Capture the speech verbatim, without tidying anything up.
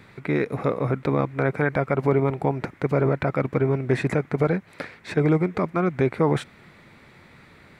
হয়তো আপনার এখানে টাকার পরিমাণ কম থাকতে পারে বা টাকার পরিমাণ বেশি থাকতে পারে, সেগুলো কিন্তু আপনারা দেখে অবশ্যই